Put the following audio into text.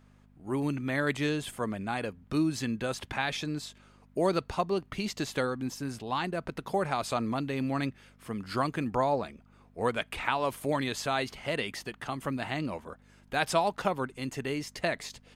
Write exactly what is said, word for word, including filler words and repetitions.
ruined marriages from a night of booze and dust passions, or the public peace disturbances lined up at the courthouse on Monday morning from drunken brawling, or the California-sized headaches that come from the hangover. That's all covered in today's text